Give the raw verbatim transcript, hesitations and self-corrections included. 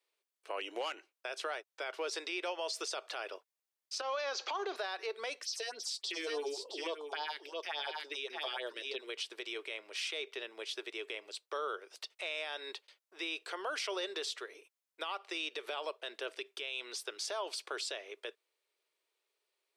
Volume one. That's right. That was indeed almost the subtitle. So as part of that, it makes sense to, sense to look back look at back the environment at the, in which the video game was shaped and in which the video game was birthed. And the commercial industry, not the development of the games themselves per se, but